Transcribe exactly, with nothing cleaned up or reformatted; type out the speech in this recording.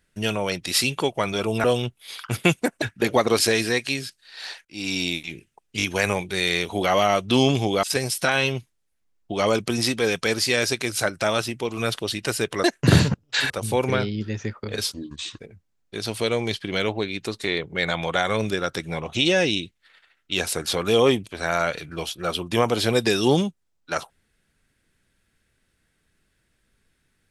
año noventa y cinco cuando era un Aron de cuatro seis x y, y bueno, de- jugaba Doom, jugaba Time, jugaba el Príncipe de Persia, ese que saltaba así por unas cositas de plataforma. Increíble ese juego. Es, eh, esos fueron mis primeros jueguitos que me enamoraron de la tecnología y, y hasta el sol de hoy, pues, ah, los, las últimas versiones de Doom las